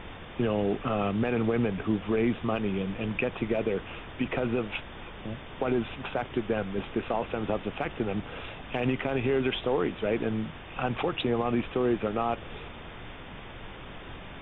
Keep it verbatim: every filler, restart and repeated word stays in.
you know, uh, men and women who've raised money and, and get together because of what has affected them, this, this Alzheimer's has affected them, and you kind of hear their stories, right? And unfortunately, a lot of these stories are not